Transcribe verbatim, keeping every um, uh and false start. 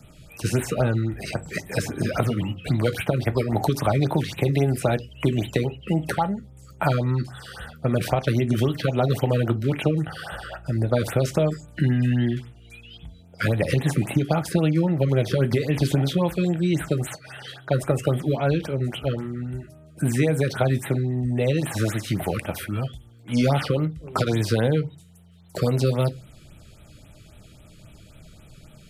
Das ist, ähm, ich habe, also im Webstand, ich habe gerade mal kurz reingeguckt, ich kenne den seitdem ich denken kann, ähm, weil mein Vater hier gewirkt hat, lange vor meiner Geburt schon. Ähm, der war ja Förster, mh, einer der ältesten Tierparks der Region, war mir gar nicht, aber der älteste Nüsseldorf irgendwie, ist ganz, ganz, ganz, ganz uralt und ähm, sehr, sehr traditionell, ist das das richtige Wort dafür? Ja, schon, traditionell, konservativ.